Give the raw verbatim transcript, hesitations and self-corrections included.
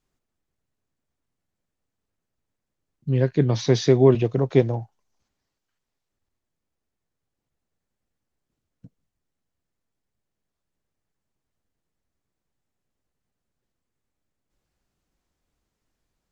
Mira que no estoy seguro, yo creo que no.